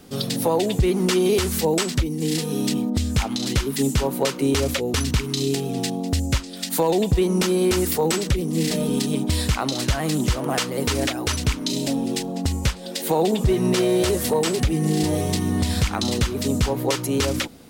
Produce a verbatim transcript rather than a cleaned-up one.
For Upini, for Upini, I'm living for forty for Upini. For Upini, for Upini, I'm online, you're my level. For Upini, for Upini, I'm living for forty